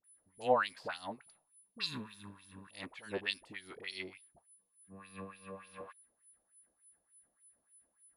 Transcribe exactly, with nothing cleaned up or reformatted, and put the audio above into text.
roaring sound and turn it into a